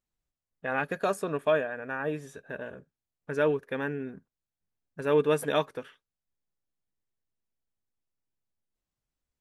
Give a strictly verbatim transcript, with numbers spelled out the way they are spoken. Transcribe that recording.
يعني على كده اصلا رفيع، يعني انا عايز آه، ازود كمان، ازود وزني اكتر.